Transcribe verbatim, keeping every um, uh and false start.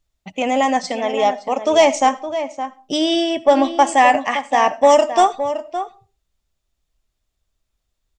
Tiene la nacionalidad portuguesa y podemos pasar hasta Porto,